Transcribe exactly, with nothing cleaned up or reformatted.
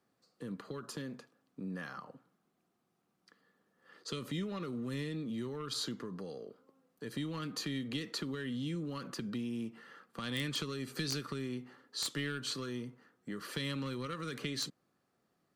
important now. So if you want to win your Super Bowl, if you want to get to where you want to be financially, physically, spiritually, your family, whatever the case,